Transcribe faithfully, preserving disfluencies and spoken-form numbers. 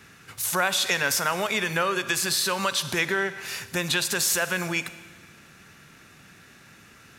fresh in us. And I want you to know that this is so much bigger than just a seven-week